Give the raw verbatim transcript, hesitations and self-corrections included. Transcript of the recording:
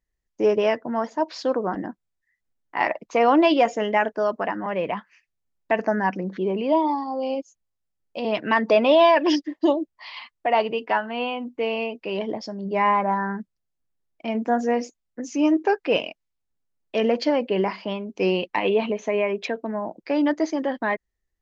Sería como, es absurdo, ¿no? A ver, según ellas, el dar todo por amor era perdonarle infidelidades, eh, mantener prácticamente, que ellos las humillaran. Entonces, siento que el hecho de que la gente a ellas les haya dicho como, ok, no te sientas mal,